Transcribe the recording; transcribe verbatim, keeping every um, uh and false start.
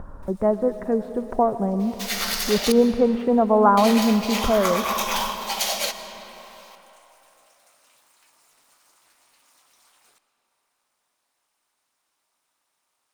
the desert coast of Portland, with the intention of allowing him to perish.